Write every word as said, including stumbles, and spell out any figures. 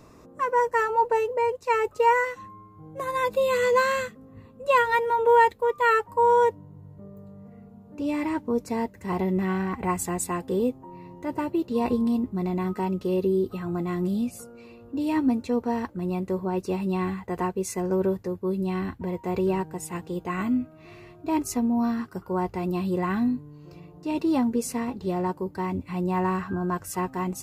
Apa kamu baik-baik saja? Nona Tiara, jangan membuatku takut. Tiara pucat karena rasa sakit, tetapi dia ingin menenangkan Gary yang menangis. Dia mencoba menyentuh wajahnya, tetapi seluruh tubuhnya berteriak kesakitan dan semua kekuatannya hilang. Jadi yang bisa dia lakukan hanyalah memaksakan